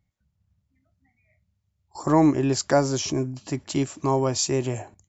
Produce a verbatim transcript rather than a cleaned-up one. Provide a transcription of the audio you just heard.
хрум или сказочный детектив новая серия